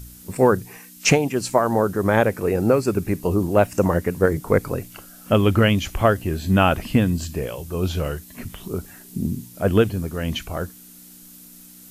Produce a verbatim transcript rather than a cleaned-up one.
Ford changes far more dramatically, and those are the people who left the market very quickly. Uh, LaGrange Park is not Hinsdale. Those are compl- I lived in LaGrange Park.